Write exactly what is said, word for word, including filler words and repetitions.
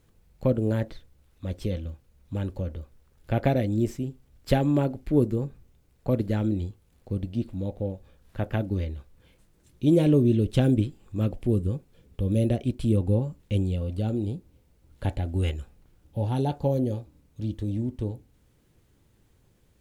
kod ng'at machielo man kodo, kaka ranyisi cham mag puodho kod jamni kod gik moko kaka gweno. Inyalo wilo chambi mag puodho to omenda itiyogo e nyiewo jamni kata gweno. Ohala konyo rito yuto